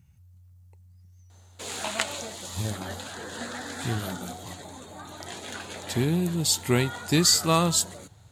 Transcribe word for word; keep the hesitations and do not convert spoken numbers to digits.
To illustrate this last